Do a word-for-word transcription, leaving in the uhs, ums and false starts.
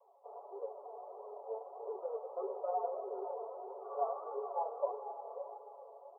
thirty-five years, uh,